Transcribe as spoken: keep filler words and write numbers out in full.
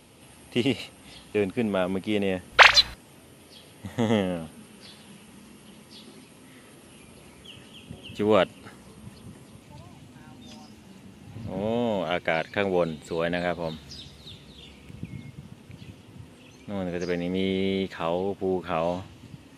ที่เดินขึ้นมาเมื่อกี้เนี่ยจวดโอ้อากาศข้างบนสวยนะครับผมนู่นก็จะเป็นมีเขาภูเขา